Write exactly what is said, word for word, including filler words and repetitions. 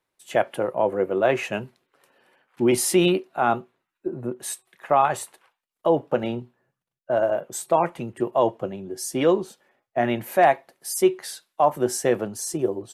chapter of Revelation, we see um, Christ opening, uh, starting to opening the seals, and in fact, six of the seven seals